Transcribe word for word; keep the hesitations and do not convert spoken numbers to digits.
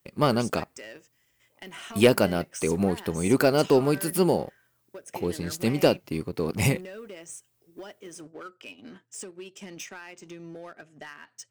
え、まあ、なんか、perspective and how 嫌か women なって思う人もいるか express な what's と思いつ hard, つも、what's 更 getting in 新 their してみたっ way, ていうことを and ね。notice what is working so we can try to do more of that